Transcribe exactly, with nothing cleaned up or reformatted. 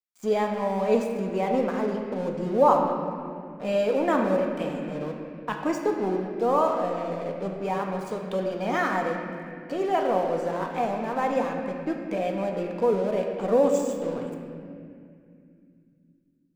siano essi di animali o di uomini. È un amore tenero. A questo punto eh, dobbiamo sottolineare che il rosa è una variante più tenue del colore rosso.